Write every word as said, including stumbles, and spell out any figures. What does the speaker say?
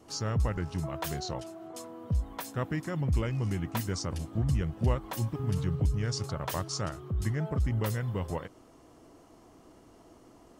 S A pada Jumat besok. K P K mengklaim memiliki dasar hukum yang kuat untuk menjemputnya secara paksa, dengan pertimbangan bahwa